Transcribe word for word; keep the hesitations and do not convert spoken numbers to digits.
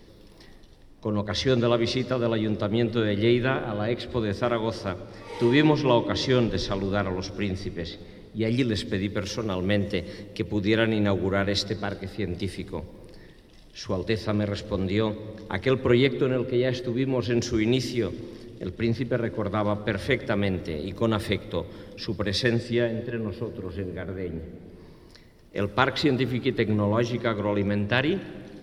Con ocasión de la visita del Ayuntamiento de Lleida a la Expo de Zaragoza, tuvimos la ocasión de saludar a los príncipes y allí les pedí personalmente que pudieran inaugurar este parque científico. Su Alteza me respondió: aquel proyecto en el que ya estuvimos en su inicio. El príncipe recordaba perfectamente y con afecto su presencia entre nosotros en Gardeny. El Parc Científic i Tecnològic Agroalimentari